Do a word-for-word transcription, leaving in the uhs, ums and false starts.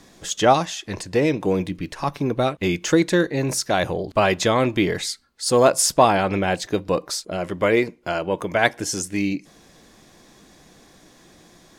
It's Josh, and today I'm going to be talking about A Traitor in Skyhold by John Bierce. So let's spy on the magic of books. Uh, everybody, uh, welcome back. This is the